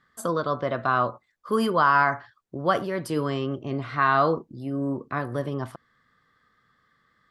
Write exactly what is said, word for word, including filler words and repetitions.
us a little bit about who you are, what you're doing, and how you are living a